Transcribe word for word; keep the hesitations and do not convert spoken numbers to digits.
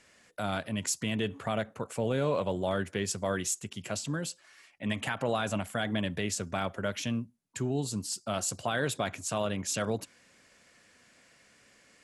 uh, an expanded product portfolio of a large base of already sticky customers, and then capitalize on a fragmented base of bioproduction tools and uh, suppliers by consolidating several. T-